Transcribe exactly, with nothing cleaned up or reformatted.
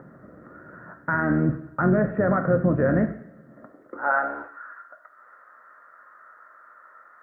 And I'm going to share my personal journey. And